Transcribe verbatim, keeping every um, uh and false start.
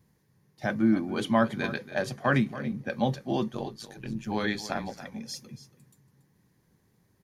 Taboo was marketed as a party game that multiple adults could enjoy simultaneously.